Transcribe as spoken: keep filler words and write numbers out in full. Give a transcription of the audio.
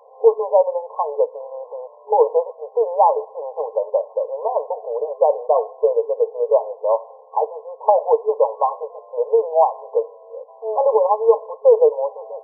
就是在这边抗一个 P P T， 或者说是一定要有进度等等的，我们很不鼓励在零到五岁的这个阶段的时候，孩子是透过这种方式去学另外一个语言。那如果他是用不对的模式去